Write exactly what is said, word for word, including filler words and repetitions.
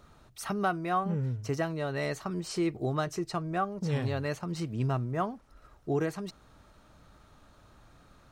삼만 명, 음. 재작년에 삼십오만 칠천 명, 작년에 예. 삼십이만 명, 올해 삼십